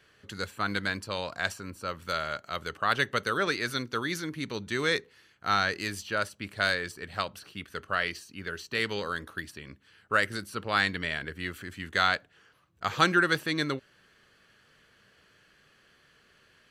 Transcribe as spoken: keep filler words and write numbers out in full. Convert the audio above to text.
to the fundamental essence of the of the project, but there really isn't. The reason people do it uh, is just because it helps keep the price either stable or increasing, right? Because it's supply and demand. If you've if you've got a hundred of a thing in the